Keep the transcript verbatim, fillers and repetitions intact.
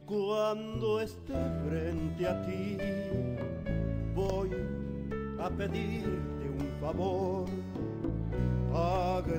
Cuando esté frente a ti, voy a pedirte un favor.